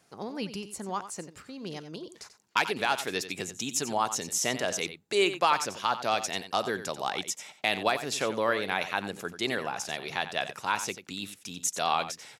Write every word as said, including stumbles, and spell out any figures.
Only Dietz and Watson premium meat. I can vouch for this because Dietz and Watson sent us a big box of hot dogs and other delights, and wife of the show Lori and I had them for dinner last night. We had uh, the classic beef Dietz dogs